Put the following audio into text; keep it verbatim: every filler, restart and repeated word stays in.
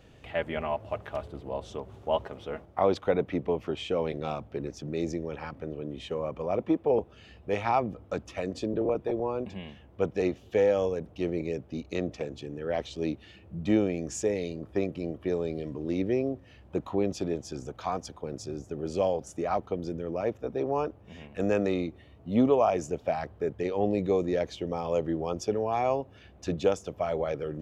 heavy on our podcast as well. So welcome, sir. I always credit people for showing up, and it's amazing what happens when you show up. A lot of people, they have attention to what they want, mm-hmm. but they fail at giving it the intention. They're actually doing, saying, thinking, feeling, and believing the coincidences, the consequences, the results, the outcomes in their life that they want. Mm-hmm. And then they utilize the fact that they only go the extra mile every once in a while to justify why they're